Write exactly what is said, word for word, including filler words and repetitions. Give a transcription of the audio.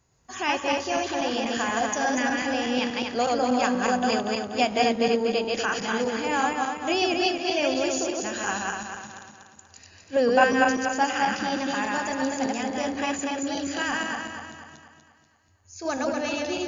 ใครไปเที่ยวทะเลนะคะแล้วเจอน้ำทะเลเนี่ยลดลงอย่างรวดเร็วอย่าเดินไปดูเด็ดขาดนะลูกให้เรารีบวิ่งให้เร็วที่สุดนะคะหรือบางสถานที่นะคะก็จะมีสัญญาณเตือนภัยสึนามิค่ะส่วนบริเวณที่